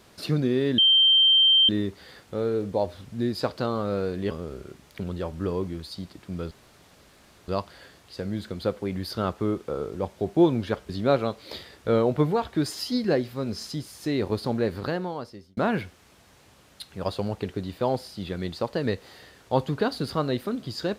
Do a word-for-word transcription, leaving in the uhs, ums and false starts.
passionnés, les, euh, bon, les certains euh, les, euh, comment dire, blogs, sites et tout le bazar qui s'amusent comme ça pour illustrer un peu euh, leurs propos. Donc j'ai repris des images. Hein. Euh, on peut voir que si l'iPhone six C ressemblait vraiment à ces images, il y aura sûrement quelques différences si jamais il sortait, mais en tout cas ce sera un iPhone qui serait